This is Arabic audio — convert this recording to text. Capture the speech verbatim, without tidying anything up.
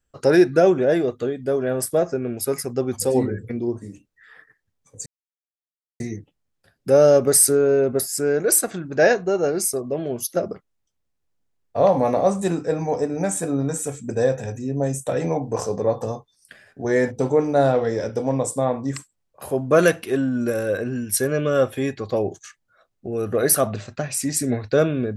الطريق الدولي، ايوه الطريق الدولي، انا سمعت ان المسلسل ده بيتصور خطير اليومين دول. خطير خطير. ده بس بس لسه في البدايات، ده ده لسه قدامه مستقبل. اه، ما انا قصدي ال- الم... الناس اللي لسه في بداياتها دي ما يستعينوا بخبراتها وينتجوا لنا ويقدموا لنا صناعة نظيفة. خد بالك ال- السينما في تطور، والرئيس عبد الفتاح السيسي مهتم